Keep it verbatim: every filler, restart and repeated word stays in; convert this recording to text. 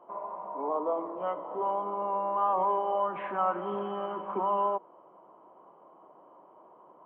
ولم يكن له شريك